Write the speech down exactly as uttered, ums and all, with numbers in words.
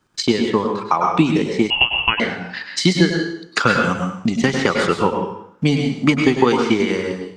些所逃避的一些，其实可能你在小时候面面对过一些